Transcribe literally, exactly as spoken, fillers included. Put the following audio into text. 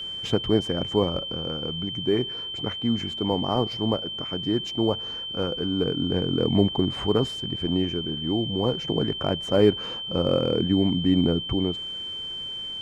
باش التوانسه يعرفوها بالكدا، باش نحكيو جوستومون معاهم شنو هما التحديات، شنو هو ممكن الفرص اللي في النيجر اليوم، وشنو هو اللي قاعد صاير اليوم بين تونس